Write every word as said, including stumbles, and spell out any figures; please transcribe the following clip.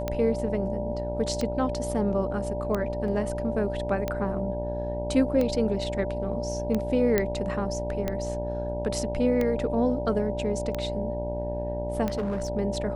peers of England, which did not assemble as a court unless convoked by the Crown, two great English tribunals, inferior to the House of Peers, but superior to all other jurisdiction, sat in Westminster